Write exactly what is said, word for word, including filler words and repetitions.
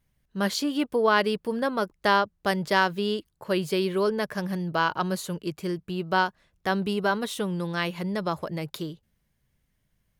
ꯃꯁꯤꯒꯤ ꯄꯨꯋꯥꯔꯤ ꯄꯨꯝꯅꯃꯛꯇ ꯄꯟꯖꯥꯕꯤ ꯈꯣꯏꯖꯩꯔꯣꯜꯅ ꯈꯪꯍꯟꯕ ꯑꯃꯁꯨꯡ ꯏꯊꯤꯜ ꯄꯤꯕ ꯇꯝꯕꯤꯕ ꯑꯃꯁꯨꯡ ꯅꯨꯡꯉꯥꯏꯍꯟꯅꯕ ꯍꯣꯠꯅꯈꯤ꯫